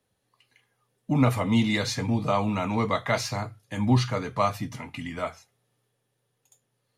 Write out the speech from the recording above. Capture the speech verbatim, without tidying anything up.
Una familia se muda a una nueva casa en busca de paz y tranquilidad.